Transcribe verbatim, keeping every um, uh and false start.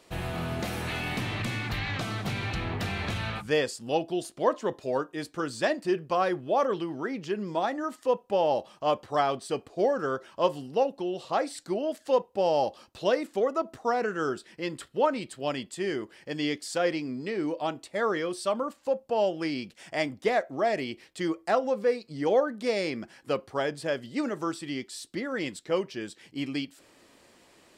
This local sports report is presented by Waterloo Region Minor Football, a proud supporter of local high school football. Play for the Predators in twenty twenty-two in the exciting new Ontario Summer Football League, and get ready to elevate your game. The Preds have university experience coaches, elite